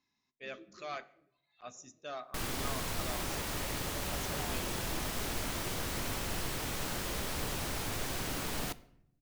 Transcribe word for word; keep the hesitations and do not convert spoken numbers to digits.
Petrarque assista en silence à la réception de